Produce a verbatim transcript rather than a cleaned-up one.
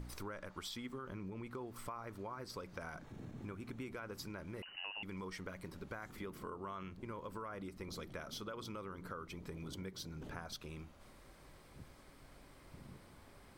threat at receiver. And when we go five wides like that, you know, he could be a guy that's in that mix. Even motion back into the backfield for a run, you know, a variety of things like that. So that was another encouraging thing, was Mixon in the pass game.